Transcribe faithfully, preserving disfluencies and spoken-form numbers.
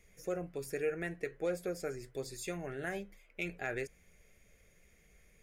fueron posteriormente puestos a disposición online en A B C.